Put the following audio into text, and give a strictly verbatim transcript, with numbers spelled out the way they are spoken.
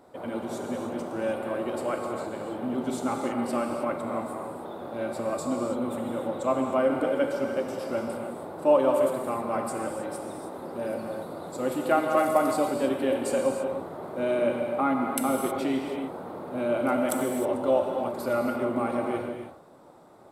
and it'll just and it'll just break, or you get a slight twist in it, and you'll just snap it inside the fight to mouth. Uh, so that's another, another thing you don't want. So having by a bit of extra extra strength, forty or fifty pound riser at least. Um, so if you can, try and find yourself a dedicated setup. Uh, I'm I'm a bit cheap, uh, and I make do what I've got. Like I said, I make do my heavy.